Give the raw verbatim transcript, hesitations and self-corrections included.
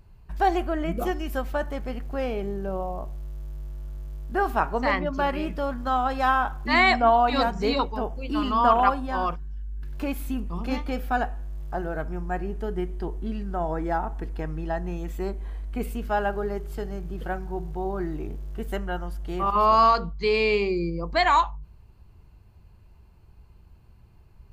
Ma le collezioni sono fatte per quello. Devo fare come mio Sentimi, marito il noia, il è un noia, ha mio zio con detto cui non il ho noia rapporti. che, si, che, Come? che fa la... Allora, mio marito ha detto il noia, perché è milanese, che si fa la collezione di francobolli, che sembra uno scherzo. Oddio, però